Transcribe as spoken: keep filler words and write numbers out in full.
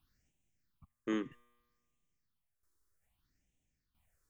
مم.